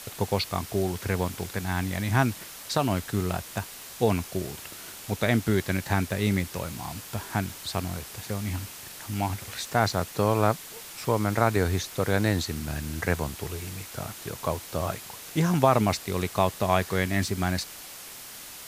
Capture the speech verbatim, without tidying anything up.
Oletko koskaan kuullut revontulten ääniä, niin hän sanoi kyllä, että on kuullut. Mutta en pyytänyt häntä imitoimaan, mutta hän sanoi, että se on ihan, ihan mahdollista. Tämä saattoi olla Suomen radiohistorian ensimmäinen revontuli-imitaatio kautta aikojen. Ihan varmasti oli kautta aikojen ensimmäinen.